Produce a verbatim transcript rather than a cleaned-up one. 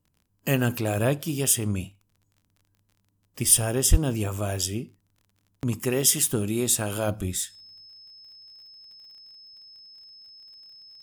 Ένα κλαράκι για Σεμί. Της άρεσε να διαβάζει μικρές ιστορίες αγάπης.